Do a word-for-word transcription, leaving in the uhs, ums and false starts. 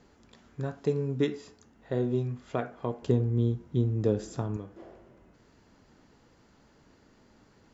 Nothing Beats having Fried Hokkien Mee in The Summer